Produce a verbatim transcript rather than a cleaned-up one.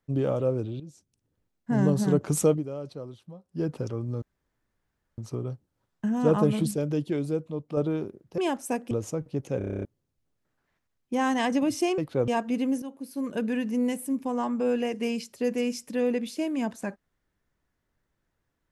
Bir ara veririz. Hı Ondan sonra hı. kısa bir daha çalışma. Yeter ondan sonra. Ha, Zaten şu anladım. sendeki özet notları Mi yapsak? tekrarlasak yeter. Yani acaba şey mi Tekrar ya, birimiz okusun öbürü dinlesin falan, böyle değiştire değiştire öyle bir şey mi yapsak?